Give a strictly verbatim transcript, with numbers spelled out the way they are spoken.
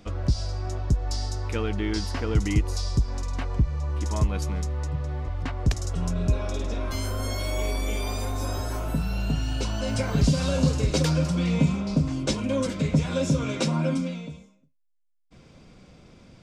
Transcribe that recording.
Killer dudes, killer beats. Keep on listening. They got me selling what they try to be. Wonder if they jealous or they proud of me.